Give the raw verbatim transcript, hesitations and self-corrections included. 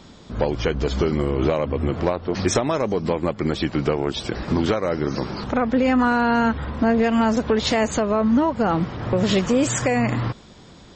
Получать достойную заработную плату. И сама работа должна приносить удовольствие. Ну, за городу. Проблема, наверное, заключается во многом в житейской.